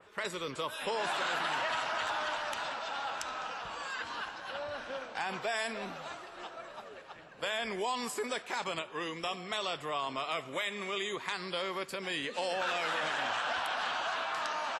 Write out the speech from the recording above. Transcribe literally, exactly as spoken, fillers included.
President of four thousand. And then, then once in the cabinet room, the melodrama of when will you hand over to me all over again.